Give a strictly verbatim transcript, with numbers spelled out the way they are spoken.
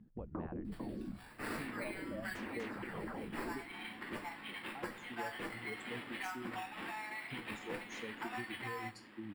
what mattered is.